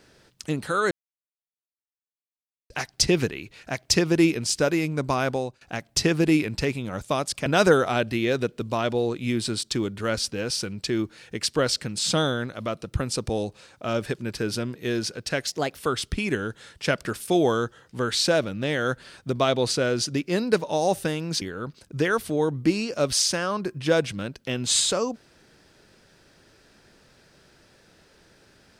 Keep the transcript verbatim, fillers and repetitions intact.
encourage activity, activity in studying the Bible, activity in taking our thoughts. Another idea that the Bible uses to address this and to express concern about the principle of hypnotism is a text like First Peter chapter four, verse seven. There, the Bible says, "The end of all things here, therefore be of sound judgment and so